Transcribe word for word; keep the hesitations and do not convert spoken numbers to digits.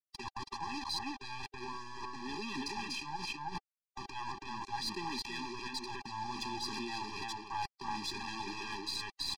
Testing is able with technology to be able to find times and analytics.